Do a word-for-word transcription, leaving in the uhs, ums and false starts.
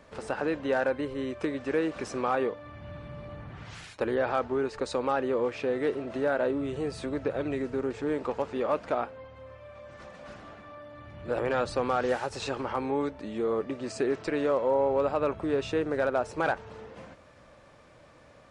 fasaxday diyaaradihii tagi jiray Kismaayo. taliyaha booliska Soomaaliya oo sheegay in diyaar ay u yihiin sugidda amniga doorashooyinka qof iyo codka ah. madaxweynaha Soomaaliya Xasan Sheekh Maxamuud iyo dhigiisa Eritrea oo wada hadal ku yeeshay magaalada Asmara.